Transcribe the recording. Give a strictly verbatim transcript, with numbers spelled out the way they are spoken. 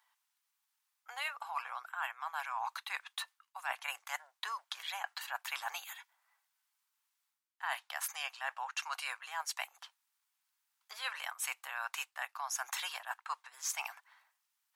Nu håller hon armarna rakt ut och verkar inte ett dugg rädd för att trilla ner. Erka sneglar bort mot Julians bänk. Julian sitter och tittar koncentrerat på uppvisningen.